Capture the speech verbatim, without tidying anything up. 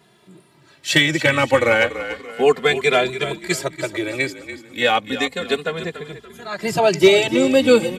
शहीद कहना पड़ रहा है। वोट बैंक की राजनीति में किस हद तक गिरेंगे ये आप भी देखें और जनता भी देखेगी। सर आखिरी सवाल, जेएनयू में जो